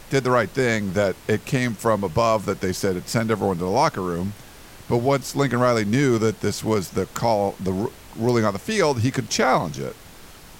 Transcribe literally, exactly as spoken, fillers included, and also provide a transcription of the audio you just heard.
did the right thing, that it came from above, that they said it send everyone to the locker room. But once Lincoln Riley knew that this was the call, the r- ruling on the field, he could challenge it.